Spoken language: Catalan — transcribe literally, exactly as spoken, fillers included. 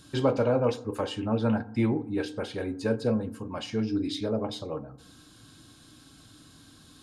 És veterà dels professionals en actiu i especialitzats en la informació judicial a Barcelona.